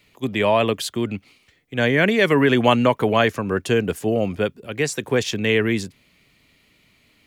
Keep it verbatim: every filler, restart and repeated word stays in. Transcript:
good, the eye looks good. And, you know, you're only ever really one knock away from return to form. But I guess the question there is,